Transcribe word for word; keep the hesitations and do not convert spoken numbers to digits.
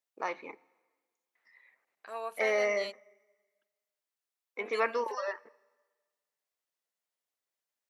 لايف يعني. هو فعلا آه يعني انتي برضو